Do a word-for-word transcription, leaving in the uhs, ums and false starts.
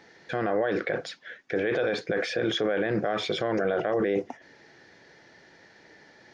Arizona Wildcats, kelle ridadest läks sel suvel N B A-sse soomlane Lauri